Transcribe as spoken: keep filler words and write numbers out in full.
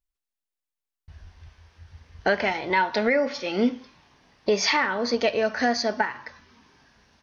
Okay, now the real thing is how to get your cursor back.